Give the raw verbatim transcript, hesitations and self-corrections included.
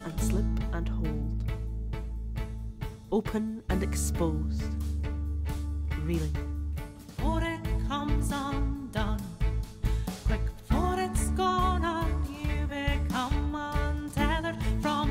and slip and hold, open and exposed, reeling. Before it comes undone, quick before it's gone, and you become untethered from